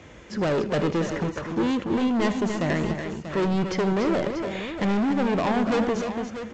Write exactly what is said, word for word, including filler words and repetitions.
way, but it is completely necessary for you to live. And I know that we've all heard this